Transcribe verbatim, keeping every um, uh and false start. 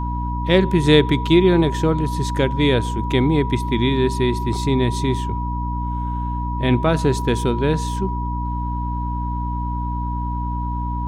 Έλπιζε επί Κύριον εξ όλης της καρδίας σου και μη επιστηρίζεσαι εις τη σύνεσή σου. Εν πάσες τες οδές σου